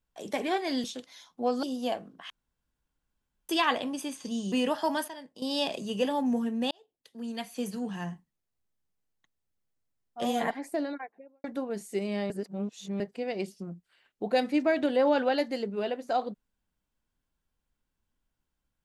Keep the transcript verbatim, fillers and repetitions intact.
تقريبا الش... والله بتيجي على ام بي سي ثلاثة، بيروحوا مثلا ايه يجي لهم مهمات وينفذوها. اه انا إيه. حاسه ان انا عارفاه برضه، بس يعني مش متذكره اسمه. وكان في برضه اللي هو الولد اللي بيبقى لابس اخضر.